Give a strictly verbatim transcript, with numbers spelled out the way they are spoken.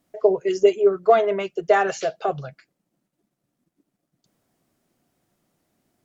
is that you're going to make the data set public.